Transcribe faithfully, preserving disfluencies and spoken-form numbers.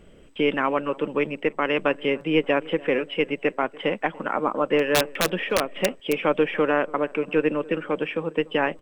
যে না আবার নতুন বই নিতে পারে বা যে দিয়ে যাচ্ছে ফেরত সে দিতে পারছে। এখন আমাদের সদস্য আছে, সেই সদস্যরা আবার কেউ যদি নতুন সদস্য হতে চায়